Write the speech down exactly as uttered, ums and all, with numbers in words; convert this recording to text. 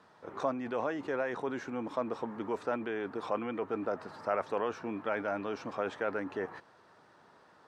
کاندیداهایی که رأی خودشون رو میخوان بگفتن به خانم نوبل، طرفداراشون، رأی دهندگانشون خواهش کردن که